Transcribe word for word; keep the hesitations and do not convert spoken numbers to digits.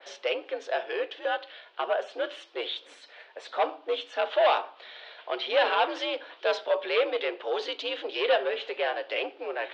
des Denkens erhöht wird, aber es nützt nichts. Es kommt nichts hervor. Und hier haben Sie das Problem mit dem Positiven. Jeder möchte gerne denken und